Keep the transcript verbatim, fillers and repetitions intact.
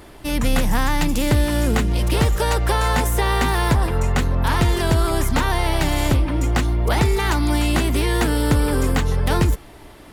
Behind you, nikikukosa I lose my way when I'm with you. Don't